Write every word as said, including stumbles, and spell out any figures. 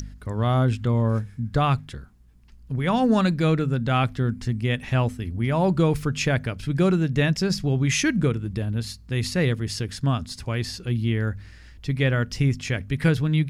Garage door doctor. We all want to go to the doctor to get healthy. We all go for checkups. We go to the dentist. Well, we should go to the dentist, they say, every six months, twice a year, to get our teeth checked. Because when you